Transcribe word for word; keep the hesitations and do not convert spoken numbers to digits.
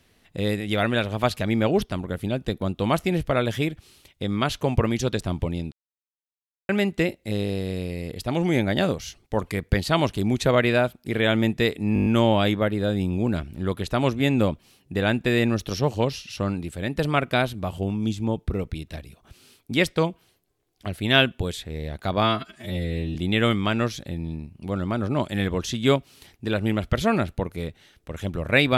eh, llevarme las gafas que a mí me gustan, porque al final te, cuanto más tienes para elegir, eh, más compromiso te están poniendo. Realmente eh, estamos muy engañados porque pensamos que hay mucha variedad y realmente no hay variedad ninguna. Lo que estamos viendo delante de nuestros ojos son diferentes marcas bajo un mismo propietario. Y esto, al final, pues eh, acaba eh, el dinero en manos, en, bueno, en manos no, en el bolsillo de las mismas personas. Porque, por ejemplo, Ray-Ban